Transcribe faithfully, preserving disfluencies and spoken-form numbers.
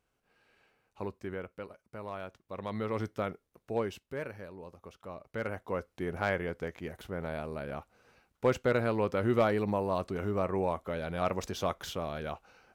haluttiin viedä pelaajat varmaan myös osittain pois perheen luota, koska perhe koettiin häiriötekijäksi Venäjällä ja pois perheen luota ja hyvä ilmanlaatu ja hyvä ruoka ja ne arvosti Saksaa ja